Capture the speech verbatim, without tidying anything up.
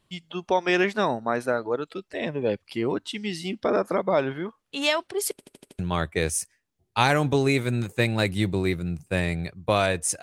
E do Palmeiras não, mas agora eu tô tendo, velho. Porque é o timezinho pra dar trabalho, viu? E é o principal. Marcus, I don't believe in the thing like you believe in the thing, but